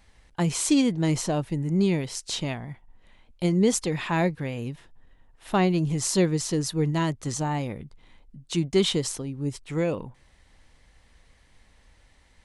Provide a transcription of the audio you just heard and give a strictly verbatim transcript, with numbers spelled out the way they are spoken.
I seated myself in the nearest chair, and Mister Hargrave, finding his services were not desired, judiciously withdrew.